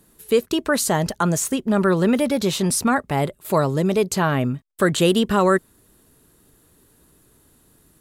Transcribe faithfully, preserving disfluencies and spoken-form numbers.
fifty percent on the Sleep Number limited edition smart bed for a limited time. For J D Power